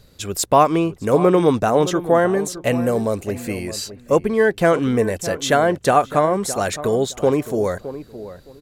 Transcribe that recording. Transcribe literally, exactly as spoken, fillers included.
with SpotMe, no minimum balance requirements, and no monthly fees. Open your account in minutes at chime dot com slash goals twenty-four.